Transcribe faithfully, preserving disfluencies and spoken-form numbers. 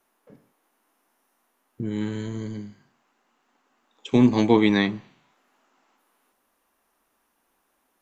음, 좋은 방법이네.